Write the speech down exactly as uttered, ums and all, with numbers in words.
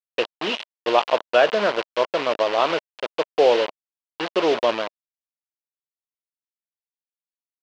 Піч була обведена високими валами з частоколом і зрубами.